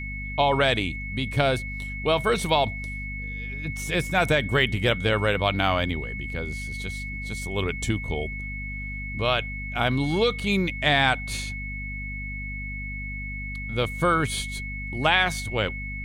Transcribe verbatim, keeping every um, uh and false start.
already because, well, first of all, it's it's not that great to get up there right about now anyway because it's just it's just a little bit too cold. But I'm looking at the first last wait